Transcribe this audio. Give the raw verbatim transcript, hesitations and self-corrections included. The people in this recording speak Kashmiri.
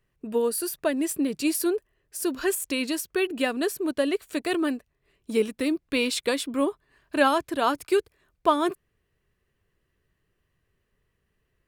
بہٕ اوسُس پنٛنس نیٚچِوِ سُنٛد صبحس سٹیجس پیٹھ گیونس متعلق فکر مند ییٚلہ تٔمۍ پیشکش برٛونٛہہ راتھ راتھ کیُتھ پان